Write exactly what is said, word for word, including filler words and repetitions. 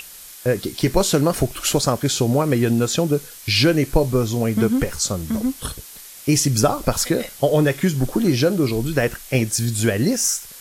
euh, qui, qui est pas seulement faut que tout soit centré sur moi, mais il y a une notion de je n'ai pas besoin de mm-hmm. personne d'autre. Mm-hmm. Et c'est bizarre parce que on, on accuse beaucoup les jeunes d'aujourd'hui d'être individualistes,